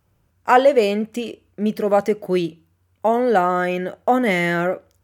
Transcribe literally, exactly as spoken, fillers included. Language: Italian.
alle venti mi trovate qui, online, on air,